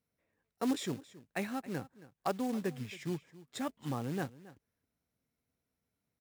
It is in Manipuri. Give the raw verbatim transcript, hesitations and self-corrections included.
ꯑꯃꯁꯨꯡ ꯑꯩꯍꯥꯛꯅ ꯑꯗꯣꯝꯗꯒꯤꯁꯨ ꯆꯞ ꯃꯥꯟꯅꯅ